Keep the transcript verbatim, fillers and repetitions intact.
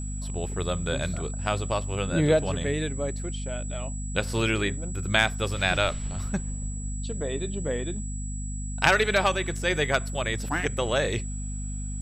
possible for them to end with? How's it possible for them to end with twenty? You got debated by Twitch chat now. That's literally the, the math doesn't add up. Debated, debated. I don't even know how they could say they got twenty. It's a freaking delay.